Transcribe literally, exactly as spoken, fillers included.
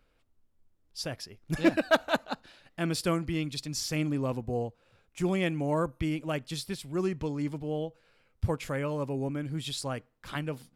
sexy. Yeah. Emma Stone being just insanely lovable. Julianne Moore being like just this really believable portrayal of a woman who's just like kind of